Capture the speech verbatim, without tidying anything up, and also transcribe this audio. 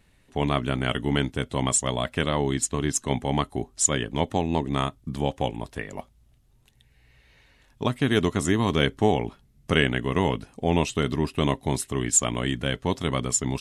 Ponavljane argumente Thomasa Lakera u istorijskom pomaku sa jednopolnog na dvopolno telo. Laker je dokazivao da je pol, pre nego rod, ono što je društveno konstruisano i da je potreba da se